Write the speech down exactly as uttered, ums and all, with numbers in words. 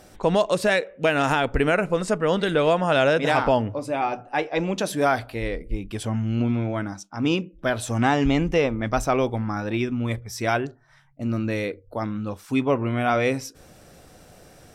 ¿Cómo? O sea, bueno, ajá, primero respondo esa pregunta y luego vamos a hablar de Mirá, Japón. O sea, hay, hay muchas ciudades que, que, que son muy, muy buenas. A mí, personalmente, me pasa algo con Madrid muy especial, en donde cuando fui por primera vez,